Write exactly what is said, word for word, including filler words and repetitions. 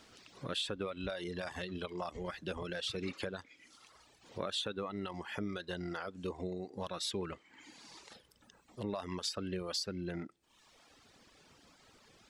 وأشهد أن لا إله إلا الله وحده لا شريك له وأشهد أن محمدا عبده ورسوله. اللهم صل وسلم